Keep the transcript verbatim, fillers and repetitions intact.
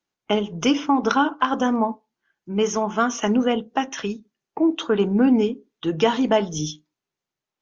Elle défendra ardemment, mais en vain sa nouvelle patrie contre les menées de Garibaldi.